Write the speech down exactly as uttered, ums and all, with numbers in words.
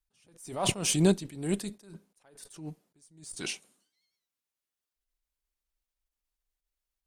Schätzt die Waschmaschine die benötigte Zeit zu pessimistisch?